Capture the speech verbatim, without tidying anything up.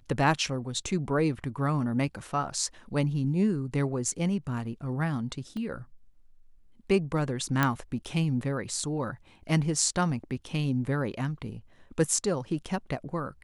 The bachelor was too brave to groan or make a fuss when he knew there was anybody around to hear. Big Brother's mouth became very sore, and his stomach became very empty, but still he kept at work